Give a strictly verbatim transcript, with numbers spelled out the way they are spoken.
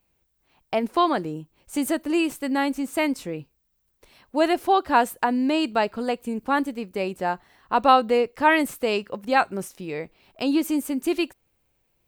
and formally since at least the nineteenth century. Weather forecasts are made by collecting quantitative data about the current state of the atmosphere and using scientific